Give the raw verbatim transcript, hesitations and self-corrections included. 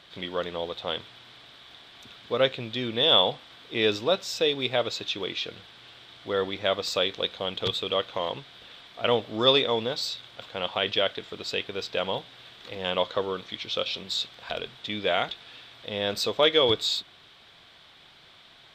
can be running all the time. What I can do now is, let's say we have a situation where we have a site like contoso dot com. I don't really own this. I've kind of hijacked it for the sake of this demo, and I'll cover in future sessions how to do that. And so if I go, it's